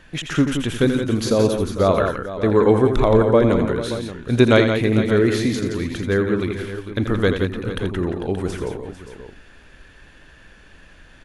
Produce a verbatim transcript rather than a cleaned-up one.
His troops defended themselves with valor. They were overpowered by numbers, and the knight came very seasonably to their relief and prevented a total overthrow.